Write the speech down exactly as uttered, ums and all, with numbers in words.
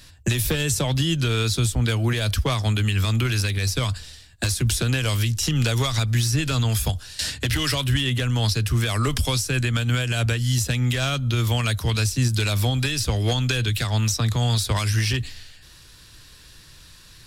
Les faits sordides se sont déroulés à Thouars en deux mille vingt-deux. Les agresseurs soupçonnaient leur victime d'avoir abusé d'un enfant. Et puis aujourd'hui également s'est ouvert le procès d'Emmanuel Abayi Senga devant la cour d'assises de la Vendée. Ce Rwandais de quarante-cinq ans sera jugé